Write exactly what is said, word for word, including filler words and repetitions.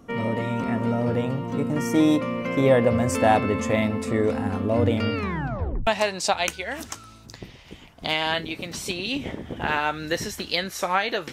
Loading and loading. You can see here the main step of the train to uh, loading. I'm gonna head inside here, and you can see um, this is the inside of